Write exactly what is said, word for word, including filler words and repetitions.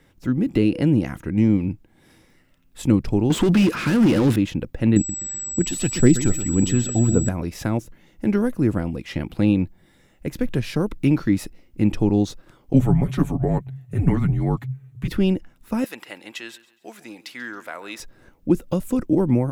through midday in the afternoon. Snow totals will be highly elevation dependent, with just a trace to a few inches over the valley south and directly around Lake Champlain. Expect a sharp increase in totals over much of Vermont and northern New York, between five and ten inches over the interior valleys, with a foot or more